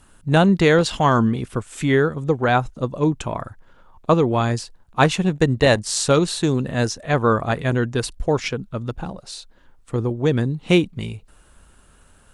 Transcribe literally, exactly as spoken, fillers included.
None dares harm me for fear of the wrath of Otar. Otherwise I should have been dead so soon as ever I entered this portion of the palace, for the women hate me.